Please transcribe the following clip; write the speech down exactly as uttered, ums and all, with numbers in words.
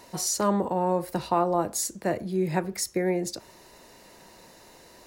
some of the highlights that you have experienced.